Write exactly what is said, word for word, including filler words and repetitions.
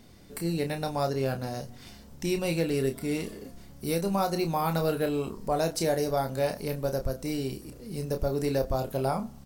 என்னென்ன மாதிரியான தீமைகள் இருக்குது, எது மாதிரி மாணவர்கள் வளர்ச்சி அடைவாங்க என்பதை பற்றி இந்த பகுதியில் பார்க்கலாம்.